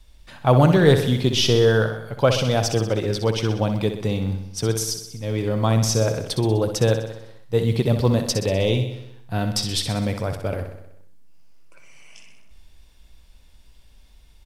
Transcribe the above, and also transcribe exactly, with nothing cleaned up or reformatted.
I wonder if you could share, a question we ask everybody is, what's your one good thing? So it's, you know, either a mindset, a tool, a tip that you could implement today um, to just kind of make life better.